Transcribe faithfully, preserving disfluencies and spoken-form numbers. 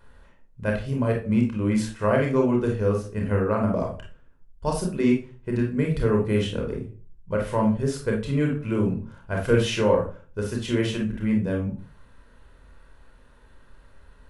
that he might meet Louise driving over the hills in her runabout. Possibly he did meet her occasionally, but from his continued gloom, I felt sure the situation between them